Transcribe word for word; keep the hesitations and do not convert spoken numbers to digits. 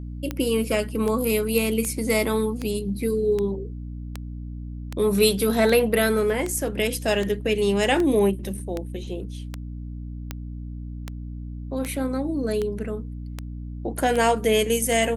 tempinho já que morreu e eles fizeram um vídeo, um vídeo relembrando, né, sobre a história do coelhinho. Era muito fofo, gente. Poxa, eu não lembro. O canal deles era